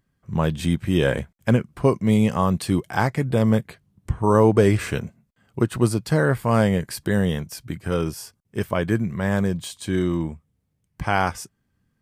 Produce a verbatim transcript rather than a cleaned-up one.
my G P A, and it put me onto academic probation, which was a terrifying experience because if I didn't manage to pass